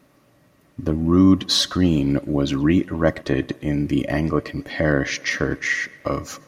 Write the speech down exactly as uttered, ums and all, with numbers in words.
The rood screen was re-erected in the Anglican parish church of